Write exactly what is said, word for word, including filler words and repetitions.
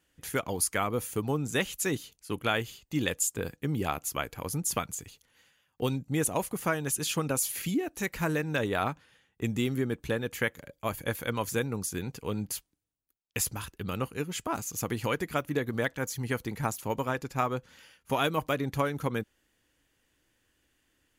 für Ausgabe fünfundsechzig, sogleich die letzte im Jahr zweitausendzwanzig. Und mir ist aufgefallen, es ist schon das vierte Kalenderjahr, in dem wir mit Planet Trek auf F M auf Sendung sind, und es macht immer noch irre Spaß. Das habe ich heute gerade wieder gemerkt, als ich mich auf den Cast vorbereitet habe, vor allem auch bei den tollen Kommentaren.